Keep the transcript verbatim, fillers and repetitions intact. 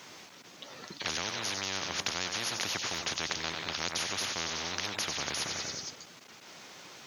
Erlauben Sie mir, auf drei wesentliche Punkte der genannten Ratsschlussfolgerungen hinzuweisen.